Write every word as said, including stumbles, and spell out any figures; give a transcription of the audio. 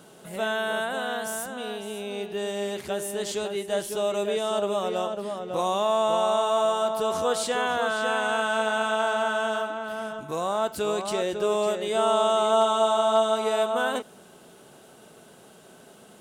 نفس میده. خسته شدی دستا رو بیار بالا، با تو خوشم، با تو که دنیای من